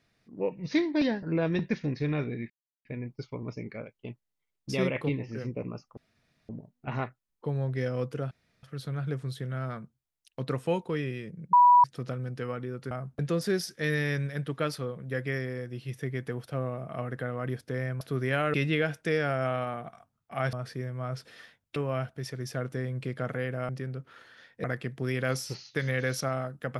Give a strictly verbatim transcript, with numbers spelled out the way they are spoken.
O- sí, vaya, la mente funciona de diferentes formas en cada quien. Y Sí, habrá quienes como se que, sientan más como, ajá, como que a otras personas le funciona otro foco y es totalmente válido. Entonces, en, en tu caso, ya que dijiste que te gustaba abarcar varios temas, estudiar, ¿qué llegaste a, a así demás? ¿O a especializarte en qué carrera? Entiendo, para que pudieras tener pues esa capacidad